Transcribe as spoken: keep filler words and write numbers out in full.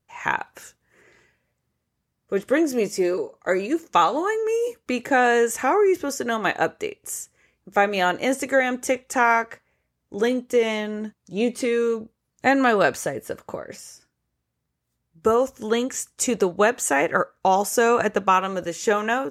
have. Which brings me to, are you following me? Because how are you supposed to know my updates? You can find me on Instagram, TikTok, LinkedIn, YouTube, and my websites, of course. Both links to the website are also at the bottom of the show notes.